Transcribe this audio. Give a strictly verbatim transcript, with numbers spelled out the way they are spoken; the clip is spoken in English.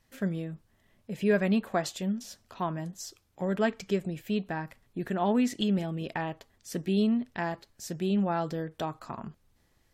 from you. If you have any questions, comments, or would like to give me feedback, you can always email me at sabine at sabine wilder dot com.